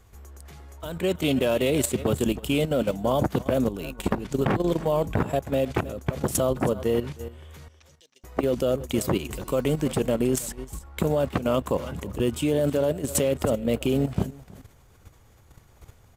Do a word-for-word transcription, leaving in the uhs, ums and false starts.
Andre Trindade is supposedly keen on a move to Premier League, with Fulham have made a proposal for the build-up this week. According to journalist Kumar Pinocco, the Brazilian talent is set on making